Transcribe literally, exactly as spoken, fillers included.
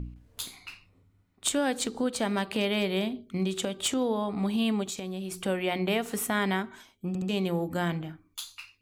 Chuo Kikuu cha Makerere ndicho chuo muhimu chenye historia ndefu sana nchini Uganda.